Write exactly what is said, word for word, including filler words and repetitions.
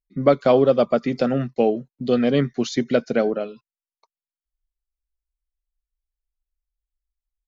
va caure de petit en un pou d'on era impossible treure'l.